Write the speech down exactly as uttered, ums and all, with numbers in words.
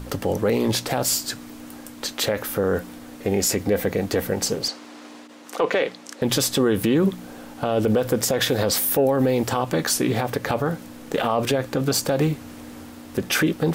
multiple range tests to check for any significant differences. Okay, and just to review, uh, the method section has four main topics that you have to cover: the object of the study, the treatment